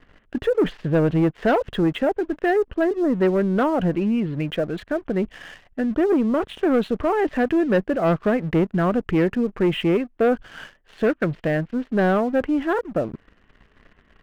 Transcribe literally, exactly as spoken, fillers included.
The two were civility itself to each other, but very plainly they were not at ease in each other's company, and Billy, much to her surprise, had to admit that Arkwright did not appear to appreciate the circumstances now that he had them.